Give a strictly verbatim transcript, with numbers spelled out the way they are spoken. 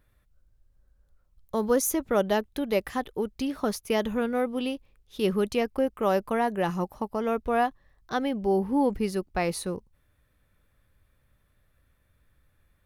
অৱশ্যে প্ৰডাক্টটো দেখাত অতি সস্তীয়া ধৰণৰ বুলি শেহতীয়াকৈ ক্ৰয় কৰা গ্ৰাহকসকলৰ পৰা আমি বহু অভিযোগ পাইছোঁ।